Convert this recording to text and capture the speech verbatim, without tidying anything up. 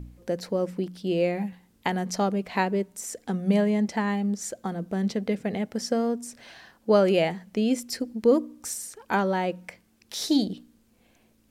the twelve-week year, and Atomic Habits a million times on a bunch of different episodes. Well, yeah, these two books are like key,